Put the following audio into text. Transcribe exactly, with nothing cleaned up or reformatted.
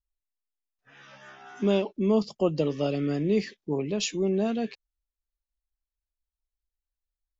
Ma ur tqudreḍ ara iman-ik, ulac win ara k-iẓren.